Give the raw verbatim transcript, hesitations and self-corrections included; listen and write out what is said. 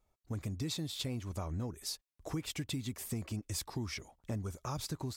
When conditions change without notice, quick strategic thinking is crucial. And with obstacles